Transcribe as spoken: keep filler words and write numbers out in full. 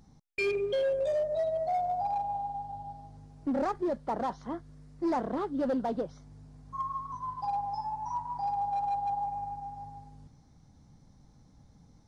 Radio Terrassa, la ràdio del Vallès.